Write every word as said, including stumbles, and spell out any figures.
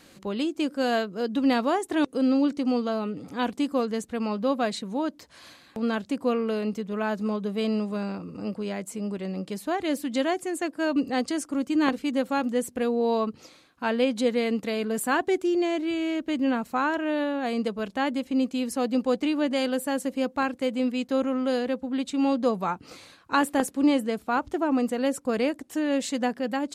politică. Dumneavoastră, în ultimul articol despre Moldova și vot, un articol intitulat Moldoveni nu vă încuiați singuri în închisoare, sugerați însă că acest scrutin ar fi de fapt despre o alegere între a-i lăsa pe tineri pe din afară, a-i îndepărta definitiv sau dimpotrivă de a-i lăsa să fie parte din viitorul Republicii Moldova. Asta spuneți de fapt, v-am înțeles corect și dacă da,